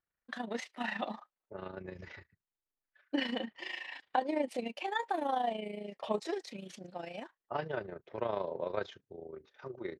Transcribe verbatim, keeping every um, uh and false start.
가고 싶어요. 아 네네. 아니면 지금 캐나다에 거주 중이신 거예요? 아니요, 아니요. 돌아와 가지고 이제 한국에